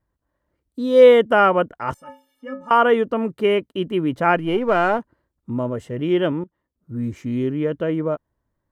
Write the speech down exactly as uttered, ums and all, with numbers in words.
एतावत् असह्यभारयुतं केक् इति विचार्यैव मम शरीरं विशीर्यत इव।